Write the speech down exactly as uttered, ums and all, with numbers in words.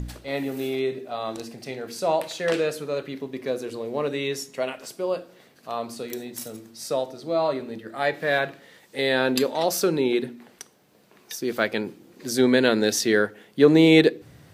And you'll need um, this container of salt. Share this with other people because there's only one of these. Try not to spill it. Um, so you'll need some salt as well. You'll need your iPad. And you'll also need, let's see if I can zoom in on this here, you'll need